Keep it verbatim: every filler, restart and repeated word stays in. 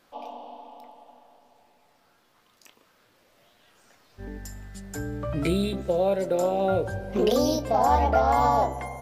D for dog. D for dog.